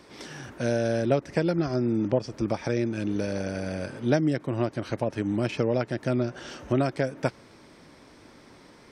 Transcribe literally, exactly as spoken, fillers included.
لو تكلمنا عن بورصة البحرين، لم يكن هناك انخفاض مباشر، ولكن كان هناك